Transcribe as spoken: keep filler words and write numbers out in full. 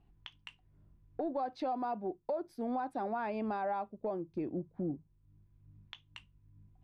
Ụgwọ Chioma bụ otu nwata nwaanyị mara akwụkwọ nke ukwuu.